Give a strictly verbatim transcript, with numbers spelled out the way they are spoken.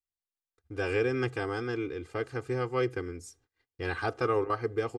ده غير ان كمان ال- الفاكهة فيها فيتامينز. يعني حتى لو الواحد بياخد